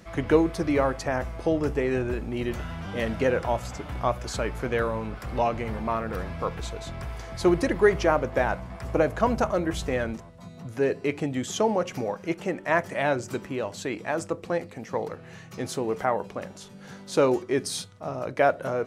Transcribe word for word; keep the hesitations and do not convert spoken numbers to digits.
could go to the R TAC, pull the data that it needed, and get it off the, off the site for their own logging or monitoring purposes. So it did a great job at that, but I've come to understand that it can do so much more. It can act as the P L C, as the plant controller in solar power plants. So it's uh, got a